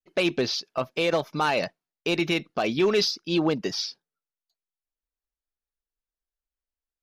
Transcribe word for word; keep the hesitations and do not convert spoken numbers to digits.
Papers of Adolph Meyer, edited by Eunice E. Winters.